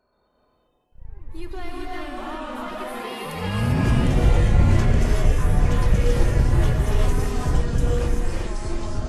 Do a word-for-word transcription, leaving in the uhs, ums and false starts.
You play with them balls, I can see